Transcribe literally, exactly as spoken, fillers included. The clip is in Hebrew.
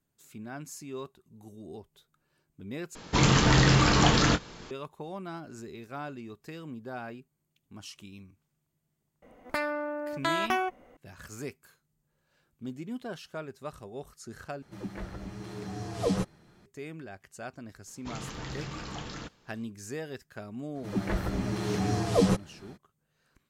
פיננסיות גרועות. במרץ הקורונה זה הראה ליותר מדי משקיעים. קנה והחזק. מדיניות ההשקעה לטווח ארוך צריכה להתאים להקצאת הנכסים האסטרטגיים הנגזרת כאמור מהשוק,